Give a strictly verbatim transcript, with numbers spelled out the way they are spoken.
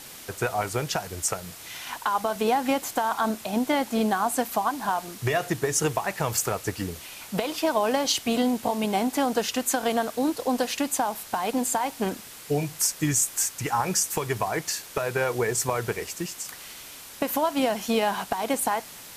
Hätte also entscheidend sein. Aber wer wird da am Ende die Nase vorn haben? Wer hat die bessere Wahlkampfstrategie? Welche Rolle spielen prominente Unterstützerinnen und Unterstützer auf beiden Seiten? Und ist die Angst vor Gewalt bei der U S-Wahl berechtigt? Bevor wir hier beide Seiten